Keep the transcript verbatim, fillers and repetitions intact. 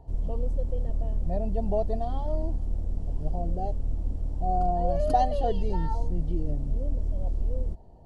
Bangus na tinapa. Meron dyan bote ng, what do you call that? Uh, Spanish sardines ni G M. Yun, masarap yun.